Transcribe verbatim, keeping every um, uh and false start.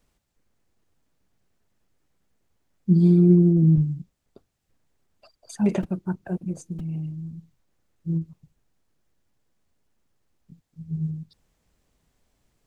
うーん。すごい高かったですね。うん。うん。